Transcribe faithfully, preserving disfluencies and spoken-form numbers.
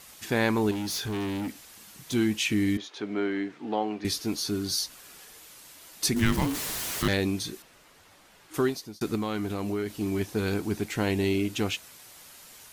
families who do choose to move long distances together. And for instance, at the moment, I'm working with a with a trainee, Josh,